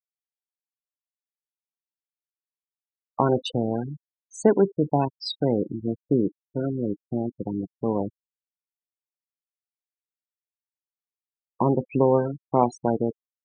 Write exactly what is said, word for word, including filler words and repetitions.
On a chair, sit with your back straight and your feet firmly planted on the floor. On the floor, cross-legged,